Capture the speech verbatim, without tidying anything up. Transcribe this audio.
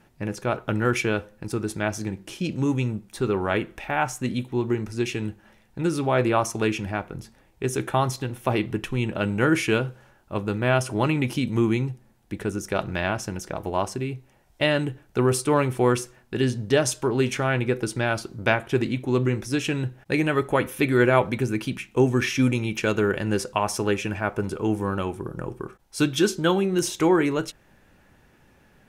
and it's got inertia, and so this mass is going to keep moving to the right past the equilibrium position, and this is why the oscillation happens. It's a constant fight between inertia of the mass wanting to keep moving because it's got mass and it's got velocity, and the restoring force that is desperately trying to get this mass back to the equilibrium position. They can never quite figure it out because they keep overshooting each other, and this oscillation happens over and over and over. So just knowing this story lets